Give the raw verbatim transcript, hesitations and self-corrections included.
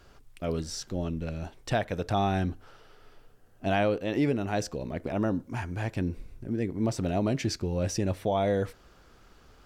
I was going to tech at the time, and I and even in high school, I'm like, I remember man, back in I think it must have been elementary school. I seen a flyer